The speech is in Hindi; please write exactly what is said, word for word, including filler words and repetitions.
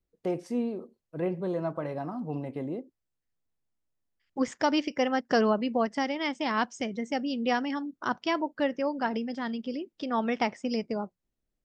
टैक्सी रेंट में लेना पड़ेगा ना घूमने के लिए। उसका भी फिक्र मत करो, अभी बहुत सारे ना ऐसे ऐप्स है, जैसे अभी इंडिया में हम, आप क्या बुक करते हो गाड़ी में जाने के लिए, कि नॉर्मल टैक्सी लेते हो आप?